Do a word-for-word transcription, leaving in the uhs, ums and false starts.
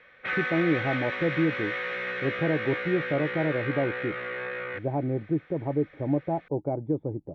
ଏଥିପାଇଁ ଏହା ମତ ଦିଏ ଯେ ଏଥର ଗୋଟିଏ ସରକାର ରହିବା ଉଚିତ ଯାହା ନିର୍ଦ୍ଦିଷ୍ଟ ଭାବେ କ୍ଷମତା ଓ କାର୍ଯ୍ୟ ସହିତ